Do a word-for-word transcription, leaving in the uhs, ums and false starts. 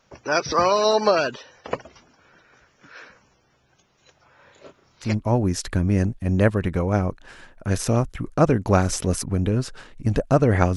That's all mud. Seemed always to come in and never to go out. I saw through other glassless windows into other houses